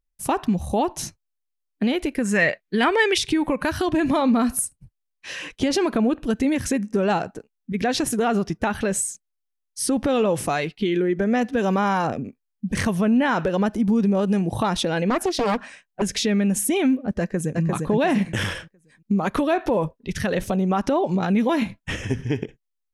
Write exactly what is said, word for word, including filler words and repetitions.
תרופת מוחות? אני הייתי כזה, למה הם השקיעו כל כך הרבה מאמץ? כי יש שם כמות פרטים יחסית גדולה, בגלל שהסדרה הזאת היא תכלס סופר לואו-פיי, כאילו היא באמת ברמה, בכוונה, ברמת עיבוד מאוד נמוכה של האנימציה שלה, אז כשהם מנסים, אתה כזה, מה קורה? מה קורה פה? להתחלף אנימטור? מה אני רואה?